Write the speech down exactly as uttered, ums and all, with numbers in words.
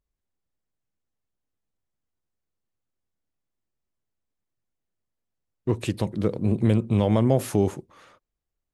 Ok, donc, de- mais normalement, faut,